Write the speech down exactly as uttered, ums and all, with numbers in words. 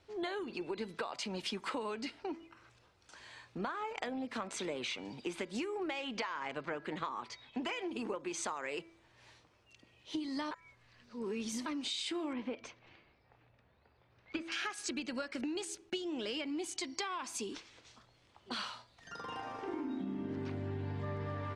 No, you would have got him if you could. My only consolation is that you may die of a broken heart, and then he will be sorry. He loves Louise, I'm sure of it. This has to be the work of Miss Bingley and Mister Darcy. Oh.